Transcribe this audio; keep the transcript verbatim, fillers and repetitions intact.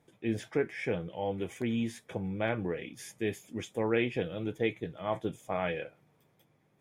inscription on the frieze commemorates this restoration undertaken after the fire.